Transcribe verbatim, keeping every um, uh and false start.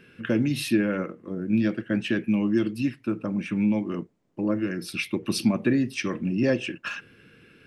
комиссия, нет окончательного вердикта, там очень много полагается, что посмотреть, черный ящик.